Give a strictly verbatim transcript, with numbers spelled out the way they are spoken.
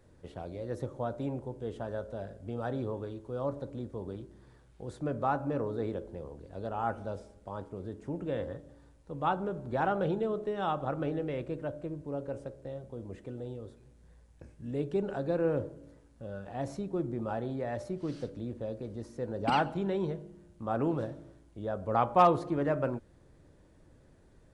पेश आ गया। जैसे ख्वातीन को पेश आ जाता है, बीमारी हो गई, कोई और तकलीफ़ हो गई, उसमें बाद में रोज़े ही रखने होंगे। अगर आठ दस पाँच रोज़े छूट गए हैं तो बाद में ग्यारह महीने होते हैं, आप हर महीने में एक एक रख के भी पूरा कर सकते हैं, कोई मुश्किल नहीं है उसमें। लेकिन अगर ऐसी कोई बीमारी या ऐसी कोई तकलीफ़ है कि जिससे निजात ही नहीं है, मालूम है, या बुढ़ापा उसकी वजह बन